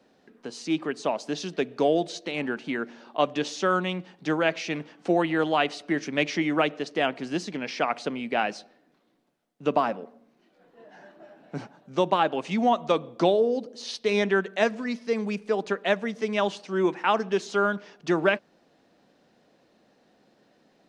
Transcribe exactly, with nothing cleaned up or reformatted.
The secret sauce. This is the gold standard here of discerning direction for your life spiritually. Make sure you write this down because this is going to shock some of you guys. The Bible. The Bible. If you want the gold standard, everything we filter everything else through of how to discern direct